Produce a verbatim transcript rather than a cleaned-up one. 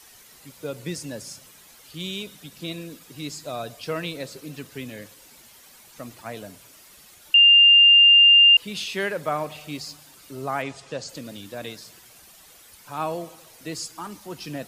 uh, business. He began his uh, journey as an entrepreneur from Thailand. He shared about his life testimony, that is, how this unfortunate